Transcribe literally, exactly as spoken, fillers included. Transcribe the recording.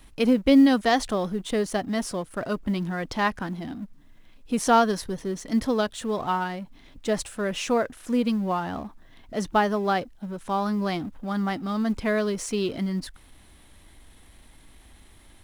It had been no Vestal who chose that missile for opening her attack on him. He saw this with his intellectual eye, just for a short, fleeting while, as by the light of a falling lamp one might momentarily see an inscrutable